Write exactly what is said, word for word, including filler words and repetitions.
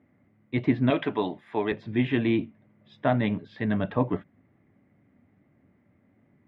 It is notable for its visually stunning cinematography.